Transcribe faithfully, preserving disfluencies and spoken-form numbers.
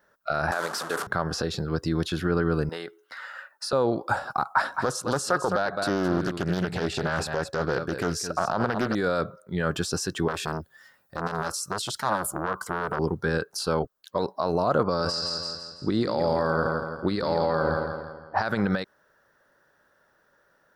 uh, having some different conversations with you, which is really, really neat. So uh, let's, let's let's circle let's back, back to the communication aspect of it, because, because I'm going to give you a you know just a situation, and then let's let's just kind of work through it a little bit. So a, a lot of us we are we are having to make